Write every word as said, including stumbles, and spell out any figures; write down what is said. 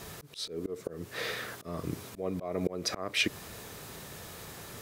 So go from um, one bottom, one top.